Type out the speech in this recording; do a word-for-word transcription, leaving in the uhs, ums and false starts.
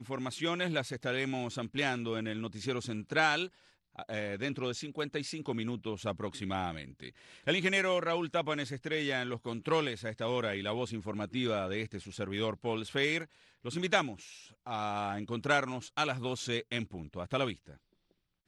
informaciones las estaremos ampliando en el noticiero central eh, dentro de cincuenta y cinco minutos aproximadamente. El ingeniero Raúl Tapanes Estrella en los controles a esta hora y la voz informativa de este su servidor Paul Sfeir. Los invitamos a encontrarnos a las doce en punto. Hasta la vista.